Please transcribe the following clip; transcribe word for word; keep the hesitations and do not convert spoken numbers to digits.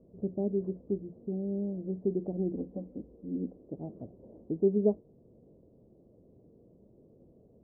Je prépare des expositions, je fais des carnets de recherche aussi, et cetera. Enfin, je vais vous en